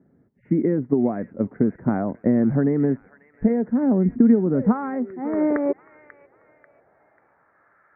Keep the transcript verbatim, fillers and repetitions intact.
She is the wife of Chris Kyle, and her name is Paya Kyle in studio with us. Hi! Hey!